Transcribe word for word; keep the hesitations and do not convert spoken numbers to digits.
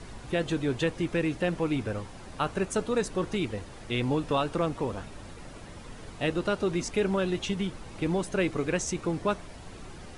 viaggio di oggetti per il tempo libero, attrezzature sportive e molto altro ancora. È dotato di schermo L C D che mostra i progressi con quattro